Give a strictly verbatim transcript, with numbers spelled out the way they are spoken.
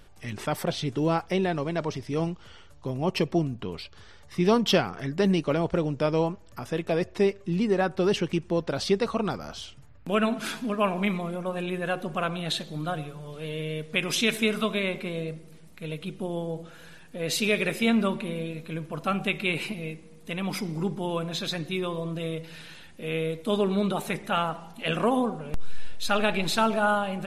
El Zafra se sitúa en la novena posición con ocho puntos. Cidoncha, el técnico, le hemos preguntado acerca de este liderato de su equipo tras siete jornadas. Bueno, vuelvo a lo mismo. Yo lo del liderato para mí es secundario. Eh, pero sí es cierto que, que, que el equipo eh, sigue creciendo, que, que lo importante es que eh, tenemos un grupo en ese sentido donde eh, todo el mundo acepta el rol. Salga quien salga, entre